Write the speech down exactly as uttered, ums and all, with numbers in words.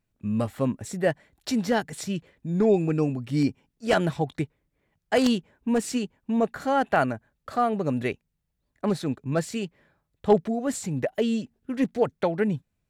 ꯃꯐꯝ ꯑꯁꯤꯗ ꯆꯤꯟꯖꯥꯛ ꯑꯁꯤ ꯅꯣꯡꯃ-ꯅꯣꯡꯃꯒꯤ ꯌꯥꯝꯅ ꯍꯥꯎꯇꯦ꯫ ꯑꯩ ꯃꯁꯤ ꯃꯈꯥ ꯇꯥꯅ ꯈꯥꯡꯕ ꯉꯝꯗ꯭ꯔꯦ, ꯑꯃꯁꯨꯡ ꯃꯁꯤ ꯊꯧꯄꯨꯕꯁꯤꯡꯗ ꯑꯩ ꯔꯤꯄꯣꯔꯠ ꯇꯧꯔꯅꯤ꯫